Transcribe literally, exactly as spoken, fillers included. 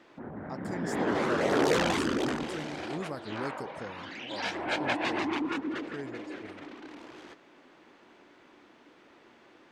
I couldn't sleep. It was like a wake up call. Oh, crazy experience.